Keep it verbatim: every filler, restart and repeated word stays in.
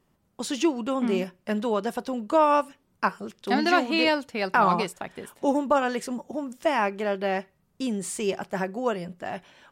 Och så gjorde hon mm. det ändå. Därför att hon gav allt. Ja, men det var gjorde, helt, helt ja, magiskt faktiskt. Och hon bara liksom, hon vägrade inse att det här går inte.